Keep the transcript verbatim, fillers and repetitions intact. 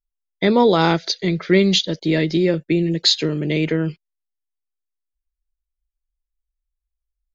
Emma laughed and cringed at the idea of being an exterminator.